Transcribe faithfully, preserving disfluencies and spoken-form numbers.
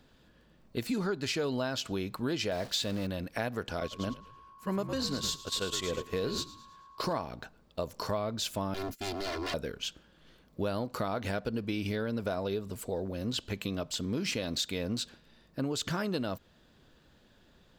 If you heard the show last week, Rizak sent in an advertisement from a business associate of his, Krog, of Krog's Fine Female Leathers. Well, Krog happened to be here in the Valley of the Four Winds picking up some Mushan skins and was kind enough